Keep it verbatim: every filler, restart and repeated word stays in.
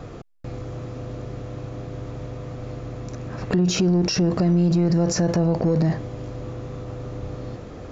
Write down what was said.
включи лучшую комедию двадцатого года